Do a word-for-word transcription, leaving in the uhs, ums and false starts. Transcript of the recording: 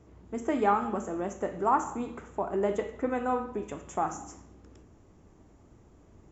Mister Yang was arrested last week for alleged criminal breach of trust